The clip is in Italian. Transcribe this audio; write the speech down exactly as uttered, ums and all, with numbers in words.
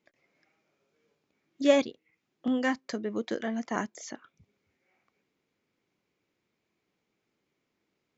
Ieri un gatto ha bevuto dalla tazza.